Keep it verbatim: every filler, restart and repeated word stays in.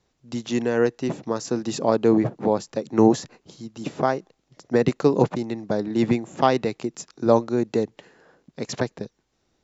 degenerative muscle disorder with was diagnosed, he defied medical opinion by living five decades longer than expected